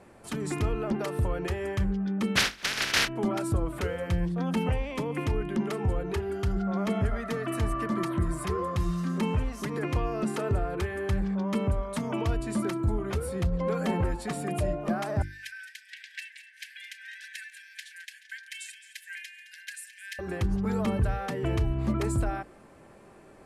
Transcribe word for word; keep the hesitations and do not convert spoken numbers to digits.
It's no longer funny. People are suffering. No food, no money. Everyday things keep increasing. With the poor salary, too much insecurity, no electricity. We all dying inside.